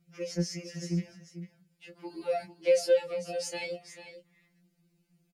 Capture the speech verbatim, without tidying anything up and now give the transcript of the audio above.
Du coup, euh, guess what, je conseille.